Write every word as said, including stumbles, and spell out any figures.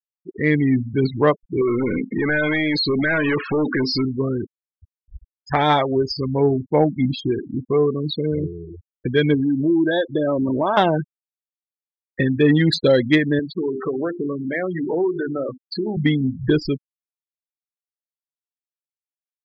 any disruptor, you know what I mean? So now your focus is like tied with some old funky shit, you feel what I'm saying? Mm. And then if you move that down the line, and then you start getting into a curriculum, now you old enough to be disciplined.